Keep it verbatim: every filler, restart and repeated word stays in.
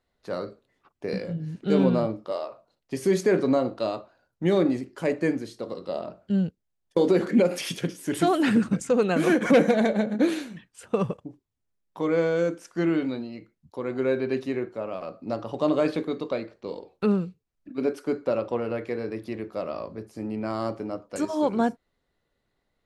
ちゃって、うんでもなうんんか自炊してるとなんか妙に回転寿司とかがうん。ちょうどよくなってきたりするっそうなの、すよね。そうなの。そう。これ作るのにこれぐらいでできるから、なんか他の外食とか行くと、うん。自分で作ったらこれだけでできるから別になーってなったりすそう、る。